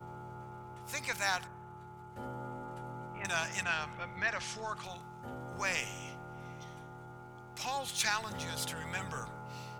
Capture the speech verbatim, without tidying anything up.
Think of that in a, in a, a metaphorical way. Paul's challenge is to remember